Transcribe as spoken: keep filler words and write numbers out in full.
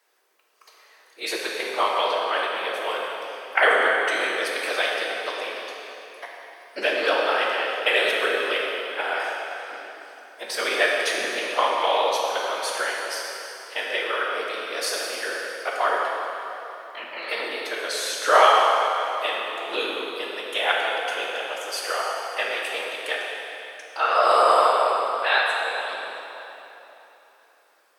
You said the ping pong balls reminded me of one. I remember doing this because I didn't believe it. That Bill Nye did, and it was pretty late. Uh, and so we had two ping pong balls put on strings, and they were maybe a centimeter apart. And he took a straw and blew in the gap in between them with the straw, and they came together. Oh, that's the one.